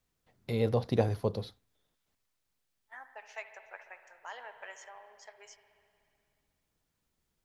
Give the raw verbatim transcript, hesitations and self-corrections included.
Eh, dos tiras de fotos. Ah, perfecto, perfecto. Vale, me parece un servicio.